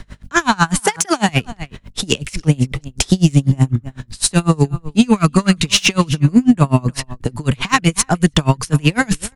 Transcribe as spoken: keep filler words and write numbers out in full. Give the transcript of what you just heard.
Ah, Satellite! He exclaimed, teasing them. So, you are going to show the moon dogs the good habits of the dogs of the earth.